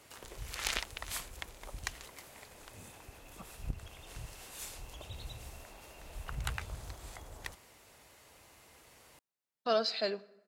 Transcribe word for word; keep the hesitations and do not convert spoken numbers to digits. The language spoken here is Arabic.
خلاص حلو.